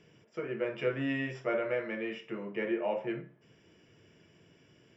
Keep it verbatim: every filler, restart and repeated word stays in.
So eventually Spider-Man managed to get it off him.